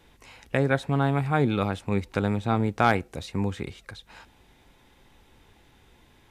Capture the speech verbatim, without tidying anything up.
Leiras mä näin haillohas muistelemme saami taittas ja musiikkas.